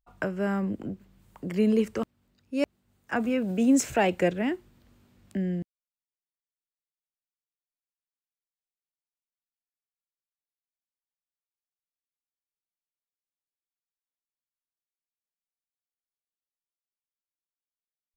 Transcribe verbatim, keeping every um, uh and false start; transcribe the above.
Green leaf तो ये अब ये बीन्स फ्राई कर रहे हैं।